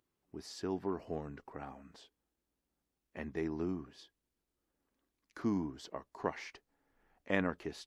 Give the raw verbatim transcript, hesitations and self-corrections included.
with silver-horned crowns. And they lose. Coups are crushed. Anarchists